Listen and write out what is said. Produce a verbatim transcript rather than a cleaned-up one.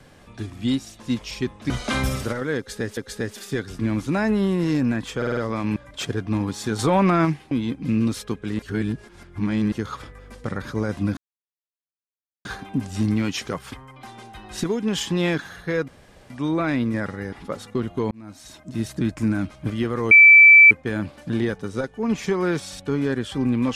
двести четыре. Поздравляю, кстати, кстати, всех с Днем Знаний, началом очередного сезона и наступлением маленьких прохладных денечков. Сегодняшние хедлайнеры, поскольку у нас действительно в Европе лето закончилось, то я решил немножко